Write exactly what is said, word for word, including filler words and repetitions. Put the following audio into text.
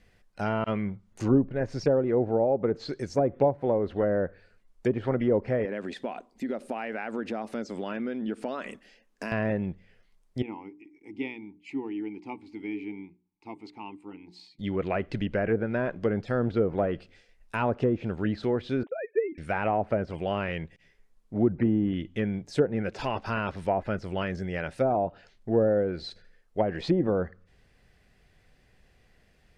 um, group necessarily overall, but it's it's like Buffalo's where they just want to be okay at every spot. If you got five average offensive linemen, you're fine. And, you know, again, sure, you're in the toughest division, toughest conference. You would like to be better than that. But in terms of, like, allocation of resources, I think that offensive line would be in certainly in the top half of offensive lines in the N F L, whereas wide receiver,